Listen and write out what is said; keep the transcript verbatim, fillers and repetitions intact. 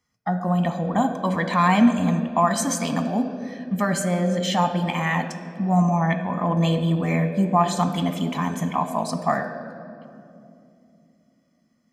are going to hold up over time and are sustainable versus shopping at Walmart or Old Navy where you wash something a few times and it all falls apart.